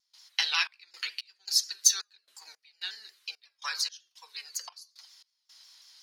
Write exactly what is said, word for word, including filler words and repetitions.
Er lag im Regierungsbezirk Gumbinnen in der preußischen Provinz Ost.